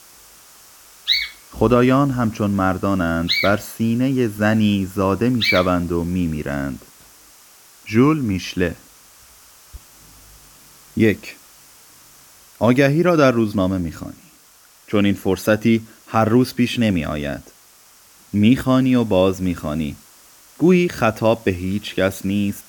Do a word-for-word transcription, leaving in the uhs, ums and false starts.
خدایان همچون مردانند، بر سینه زنی زاده می شوند و می میرند. ژول میشله. یک. آگهی را در روزنامه می خوانی، چون این فرصتی هر روز پیش نمی آید. می خوانی و باز می خوانی، گویی خطاب به هیچ کس نیست